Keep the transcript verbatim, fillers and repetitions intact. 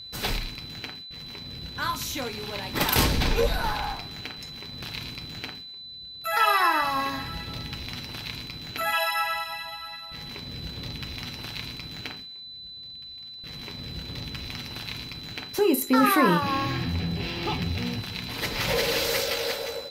I'll show you what I got. Please feel free.